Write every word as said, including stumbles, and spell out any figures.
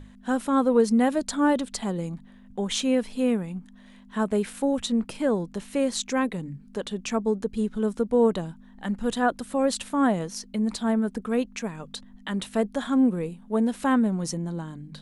Her father was never tired of telling, or she of hearing, how they fought and killed the fierce dragon that had troubled the people of the border, and put out the forest fires in the time of the great drought, and fed the hungry when the famine was in the land.